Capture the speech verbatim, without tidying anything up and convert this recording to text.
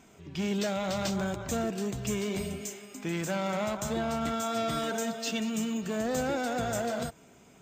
गिला न करके तेरा प्यार छिन गया।